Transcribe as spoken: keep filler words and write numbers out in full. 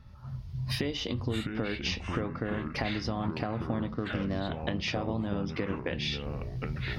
Fish include Fish perch, include croaker, perch, cabezon, California corbina, and shovel-nosed gutterfish.